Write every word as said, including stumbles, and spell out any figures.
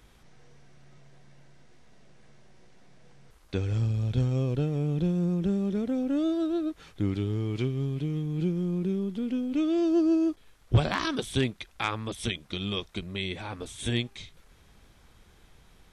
Well, I'm a sink, I'm a sink, look at me, I'm a sink.